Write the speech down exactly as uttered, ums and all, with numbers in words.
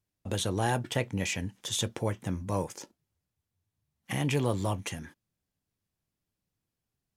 as a lab technician to support them both. Angela loved him.